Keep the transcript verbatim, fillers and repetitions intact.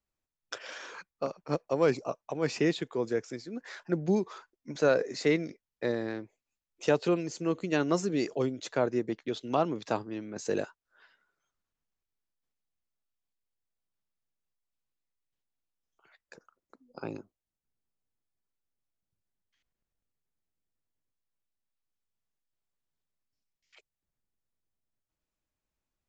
A- a- Ama ama şeye şok olacaksın şimdi. Hani bu mesela şeyin e, tiyatronun ismini okuyunca hani nasıl bir oyun çıkar diye bekliyorsun? Var mı bir tahminin mesela? Aynen.